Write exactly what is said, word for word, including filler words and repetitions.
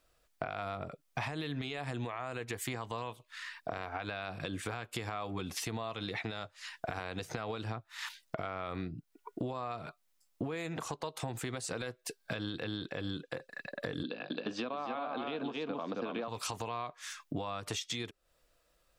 هل المياه المعالجة فيها ضرر على الفاكهة والثمار اللي احنا نتناولها؟ وين خططهم في مسألة ال ال ال ال الزراعة الغير مثمرة مثل الرياض الخضراء وتشجير